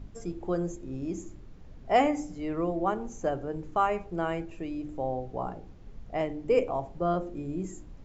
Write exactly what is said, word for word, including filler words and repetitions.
sequence is S zero one seven five nine three four Y and date of birth is